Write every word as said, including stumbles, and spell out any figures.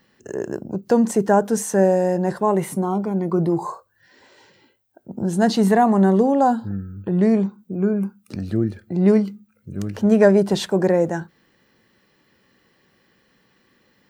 U tom citatu se ne hvali snaga, nego duh. Znači iz Ramona Lula, mm. Ljulj, Ljulj, Ljulj, Ljulj, Ljulj, knjiga Viteškog reda.